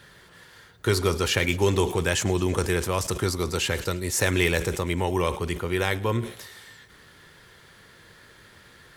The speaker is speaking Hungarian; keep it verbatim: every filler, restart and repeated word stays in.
közgazdasági gondolkodásmódunkat, illetve azt a közgazdaságtani szemléletet, ami ma uralkodik a világban.